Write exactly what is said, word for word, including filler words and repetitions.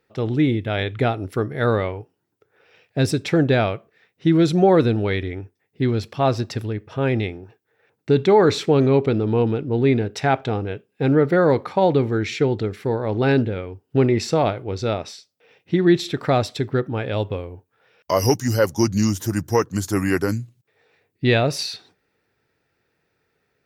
the lead I had gotten from Arrow. As it turned out, he was more than waiting. He was positively pining. The door swung open the moment Melina tapped on it, and Rivero called over his shoulder for Orlando when he saw it was us. He reached across to grip my elbow. I hope you have good news to report, Mister Riordan. Yes.